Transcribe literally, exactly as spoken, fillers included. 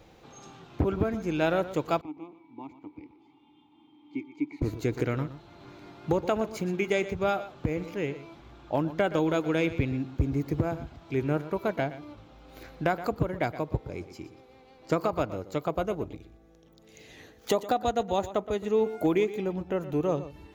फुलबाणी जिलार चकापाद बस स्टॉपेज चिकचिक सूर्यकिरण बोताम छिंडी जाइथिबा पेंट्रे अंटा दौड़ा गुड़ाई पिंधिथिबा क्लीनर टोकाटा डाक पर डाक पकाइछि चकापाद चकापाद बोली। चकापाद बस स्टॉपेज रु बीस किलोमीटर दूर